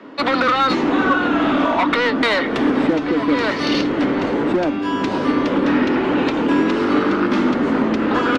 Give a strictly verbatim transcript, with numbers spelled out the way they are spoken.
Bundaran. Oke. Siap, siap, siap. Siap.